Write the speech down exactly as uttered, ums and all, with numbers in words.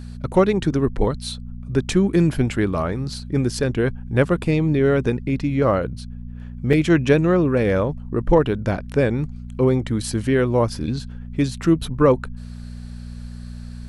According to the reports, the two infantry lines in the center never came nearer than eighty yards. Major General Reille reported that then, owing to severe losses, his troops broke